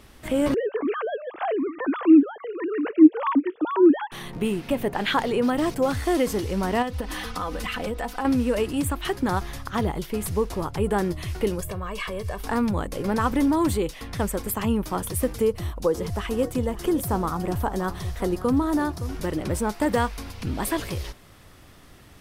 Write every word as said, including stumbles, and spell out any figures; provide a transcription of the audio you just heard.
خير بكافة أنحاء الإمارات وخارج الإمارات عبر حياة أف أم يو إيه إي صفحتنا على الفيسبوك، وأيضا كل مستمعي حياة أف أم ودايما عبر الموجة خمسة وتسعين فاصلة ستة. بوجه تحياتي لكل سمع مرافقنا، خليكم معنا، برنامجنا ابتدى. مساء الخير.